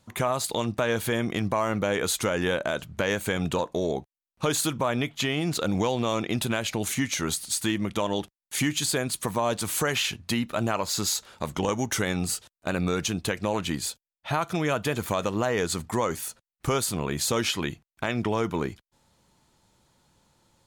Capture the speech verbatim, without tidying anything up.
Podcast on Bay F M in Byron Bay, Australia at bay f m dot org. Hosted by Nick Jeans and well-known international futurist Steve McDonald, Future Sense provides a fresh, deep analysis of global trends and emergent technologies. How can we identify the layers of growth, personally, socially, and globally?